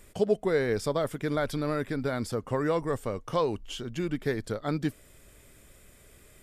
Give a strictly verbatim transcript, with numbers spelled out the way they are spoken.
Kobokwe, South African Latin American dancer, choreographer, coach, adjudicator, and